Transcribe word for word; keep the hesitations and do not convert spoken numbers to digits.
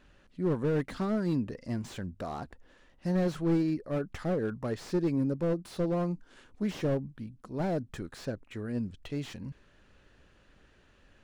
"You are very kind," answered Dot, "and as we are tired by sitting in the boat so long, we shall be glad to accept your invitation."